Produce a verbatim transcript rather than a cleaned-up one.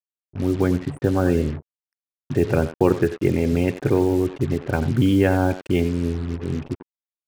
muy buen sistema de, de transportes. Tiene metro, tiene tranvía, tiene